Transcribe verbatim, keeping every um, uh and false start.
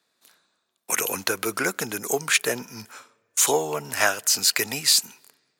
oder unter beglückenden Umständen frohen Herzens genießen,